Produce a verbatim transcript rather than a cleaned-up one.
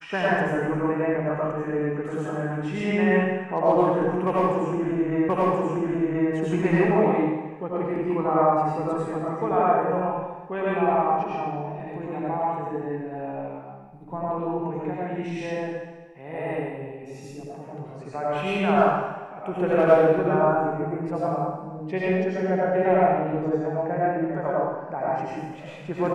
conoscenza di quello che viene da parte delle persone vicine, a volte purtroppo subite, subite noi qualche piccola situazione particolare, però quella, diciamo, è quella parte del, di quando uno poi capisce e si, appunto, si vaccina a tutte le varie durate, quindi insomma c'è da capire le cose non carine, però dai, ci, ci, ci